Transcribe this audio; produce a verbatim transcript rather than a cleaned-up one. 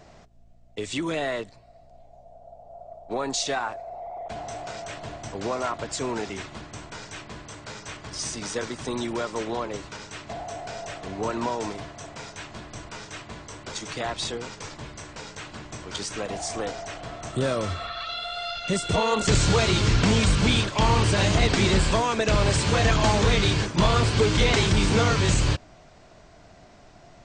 If you had one shot or one opportunity to seize everything you ever wanted in one moment, would you capture it or just let it slip? Yo. His palms are sweaty, knees weak, arms are heavy. There's vomit on his sweater already. Mom's spaghetti, he's nervous.